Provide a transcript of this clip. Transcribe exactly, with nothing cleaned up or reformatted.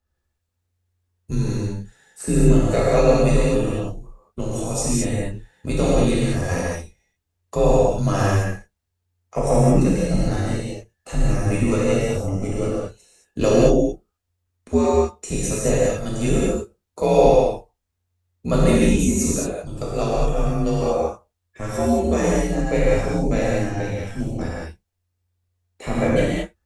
อืมคือเหมือนกับว่าเราไม่ต้องลงลงคอร์สเรียนไม่ต้องไปเรียนมหาลัยก็มาเอาความรู้จากที่ทำงานเนี่ยทำงานไปด้วยได้ความรู้ไปด้วยแล้วพวกเทคสแต็กมันเยอะก็มันไม่มีที่สิ้นสุดอะเหมือนกับเราทำเราก็หาข้อมูลไปนะไปหาข้อมูลไปนะไปหาข้อมูลไปทำแบบเนี้ย